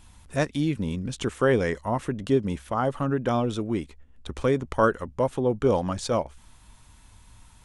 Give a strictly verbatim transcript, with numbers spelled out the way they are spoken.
That evening, Mister Fraley offered to give me five hundred dollars a week to play the part of Buffalo Bill myself.